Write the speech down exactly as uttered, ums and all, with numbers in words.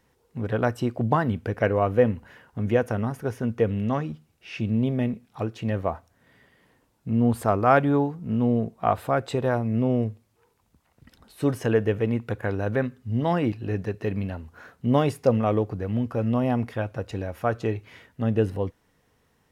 relației cu banii pe care o avem în viața noastră suntem noi și nimeni altcineva. Nu salariul, nu afacerea, nu sursele de venit pe care le avem, noi le determinăm. Noi stăm la locul de muncă, noi am creat acele afaceri, noi dezvoltăm.